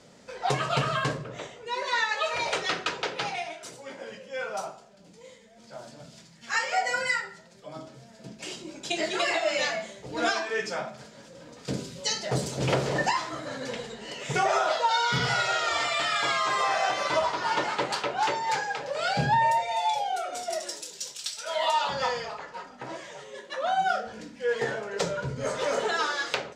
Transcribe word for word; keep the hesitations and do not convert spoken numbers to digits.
¿Quién quiere? Una a la derecha. ¡Toma!